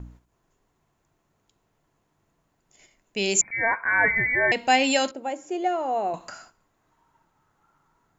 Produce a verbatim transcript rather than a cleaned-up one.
Песня «Ай-яй-яй, поет Василек».